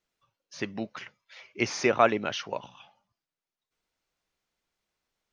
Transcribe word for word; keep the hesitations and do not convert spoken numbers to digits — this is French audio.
Ses boucles, et serra les mâchoires.